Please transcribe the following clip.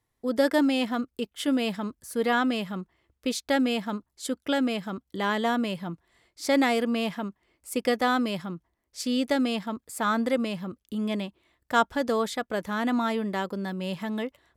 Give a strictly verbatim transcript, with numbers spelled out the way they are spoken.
ഉദകമേഹം ഇക്ഷുമേഹം സുരാമേഹം പിഷ്ടമേഹം ശുക്ലമേഹം ലാലാമേഹം ശനൈർമേഹം സികതാമേഹം ശീതമേഹം സാന്ദ്രമേഹം ഇങ്ങനെ കഫദോഷ പ്രധാനമായുണ്ടാകുന്ന മേഹങ്ങൾ